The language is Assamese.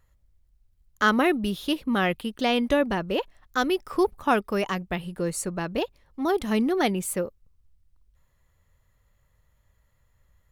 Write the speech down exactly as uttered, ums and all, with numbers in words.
আমাৰ বিশেষ মাৰ্quee ক্লায়েণ্টৰ বাবে আমি খুব খৰকৈ আগবাঢ়ি গৈছো বাবে মই ধন্য মানিছোঁ।